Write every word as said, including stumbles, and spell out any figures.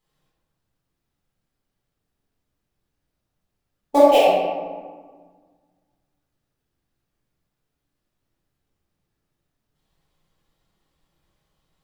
¿Por qué?